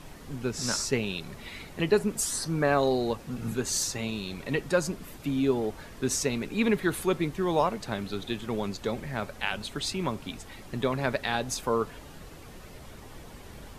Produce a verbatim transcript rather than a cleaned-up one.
the no. same. And it doesn't smell mm-hmm. the same. And it doesn't feel the same. And even if you're flipping through, a lot of times those digital ones don't have ads for sea monkeys and don't have ads for